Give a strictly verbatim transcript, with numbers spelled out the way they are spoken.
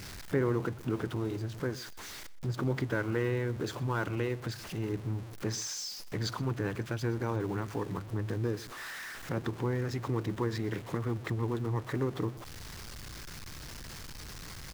pero lo que, lo que tú dices, pues, es como quitarle, es como darle, pues, que, pues, es como tener que estar sesgado de alguna forma, ¿me entendés? Para tú poder así como tipo decir cuál fue- que un juego es mejor que el otro,